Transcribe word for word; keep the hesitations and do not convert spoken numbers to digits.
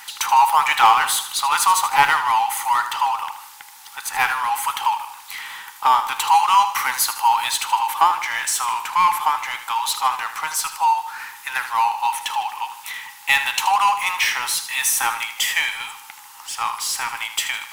twelve hundred dollars. So let's also add a row for total. Let's add a row for total. Uh, the total principal is twelve hundred, so twelve hundred goes under principal in the row of total. And the total interest is seventy-two, so seventy-two.